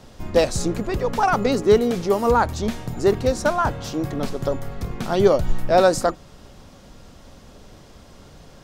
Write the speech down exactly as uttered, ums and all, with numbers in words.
Tercinho que pediu parabéns dele em idioma latim, dizendo que esse é latim que nós cantamos. Aí, ó, ela está